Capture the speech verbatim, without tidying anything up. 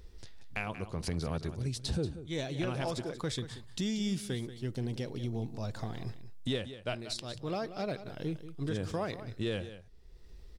outlook on things that I do. Well, he's two. Yeah, you have to ask that question. Do you think you're going to get what you want by crying? Yeah. That, and it's like, well, I, I don't know. I'm just yeah. crying. Yeah.